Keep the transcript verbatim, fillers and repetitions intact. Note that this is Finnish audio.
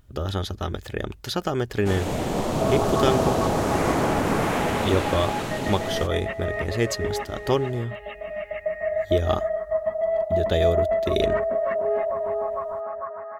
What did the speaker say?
tasan sata metriä, mutta satametrinen hipputanko, joka maksoi melkein seitsemänsataa tonnia ja jota jouduttiin